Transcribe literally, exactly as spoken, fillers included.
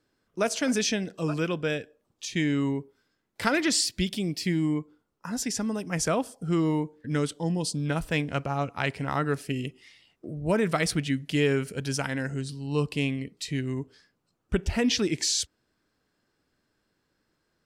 let's transition a little bit to kind of just speaking to, honestly, someone like myself who knows almost nothing about iconography. What advice would you give a designer who's looking to potentially explore